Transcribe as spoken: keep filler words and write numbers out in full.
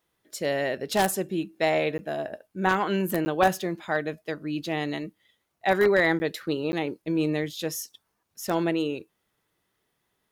to the Chesapeake Bay, to the mountains in the western part of the region, and everywhere in between. I, I mean, there's just so many